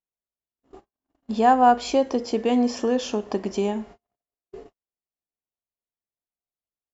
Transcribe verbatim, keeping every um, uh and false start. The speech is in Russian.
Я вообще-то тебя не слышу, ты где?